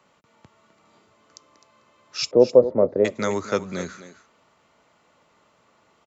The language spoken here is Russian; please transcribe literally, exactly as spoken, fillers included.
что посмотреть на выходных